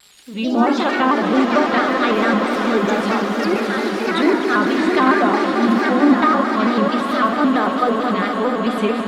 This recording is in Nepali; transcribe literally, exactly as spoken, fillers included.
विमर्शकारहरूबाट आइराम जुन आविष्कार र पूर्णता अनि विस्थापन र कल्पनाको विशेष